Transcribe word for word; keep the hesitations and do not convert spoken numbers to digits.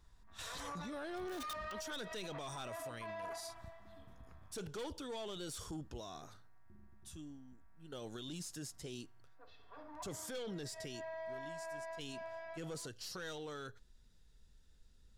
You right over there? I'm trying to think about how to frame this. To go through all of this hoopla, to, you know, release this tape, to film this tape, release this tape, give us a trailer,